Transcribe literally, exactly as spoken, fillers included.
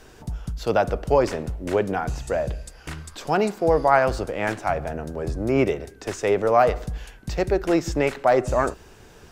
so that the poison would not spread. twenty-four vials of anti-venom was needed to save her life. Typically, snake bites aren't